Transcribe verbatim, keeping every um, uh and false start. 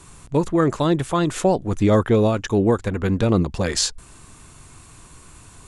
Both were inclined to find fault with the archaeological work that had been done on the place.